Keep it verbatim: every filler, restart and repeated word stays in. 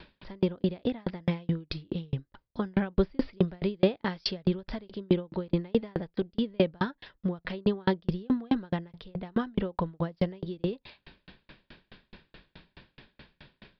ngwatanĩro ĩrĩa ĩrathana ya U D A. Honorable Cecily Mbarire aciarirwo tarĩki mĩrongo ĩrĩ na ithathatũ Dithemba mwaka-inĩ wa ngiri ĩmwe magana kenda ma mĩrongo mũgwanja na igĩrĩ